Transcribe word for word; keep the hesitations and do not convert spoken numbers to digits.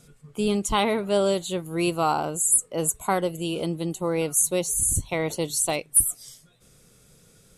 The entire village of Rivaz is part of the Inventory of Swiss Heritage Sites.